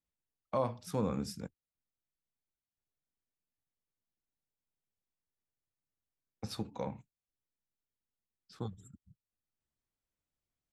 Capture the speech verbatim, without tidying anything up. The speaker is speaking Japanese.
あ、そうなんですね。あ、そっか。そうです。